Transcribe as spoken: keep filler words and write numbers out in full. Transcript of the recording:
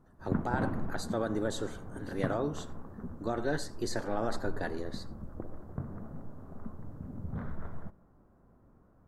Al parc es troben diversos rierols, gorgues i serralades calcàries.